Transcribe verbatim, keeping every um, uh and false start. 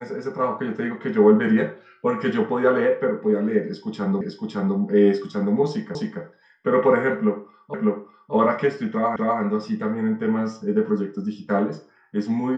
ese, ese trabajo que yo te digo que yo volvería, porque yo podía leer, pero podía leer escuchando, escuchando, eh, escuchando música, música. Pero, por ejemplo, por ejemplo, ahora que estoy traba- trabajando así también en temas eh, de proyectos digitales, es muy